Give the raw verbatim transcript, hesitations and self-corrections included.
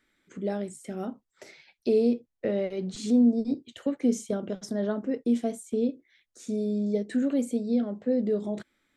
Poudlard, et cetera. Et euh, Ginny, je trouve que c'est un personnage un peu effacé, qui a toujours essayé un peu de rentrer